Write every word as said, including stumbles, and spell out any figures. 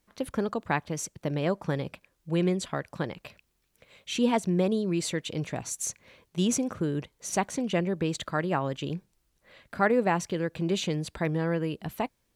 active clinical practice at the Mayo Clinic Women's Heart Clinic. She has many research interests. These include sex and gender-based cardiology, cardiovascular conditions primarily affect